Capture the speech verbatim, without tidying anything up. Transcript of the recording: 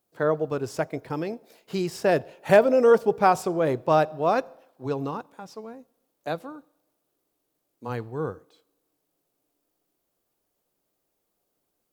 parable about his second coming. He said, heaven and earth will pass away, but what? Will not pass away? Ever? My word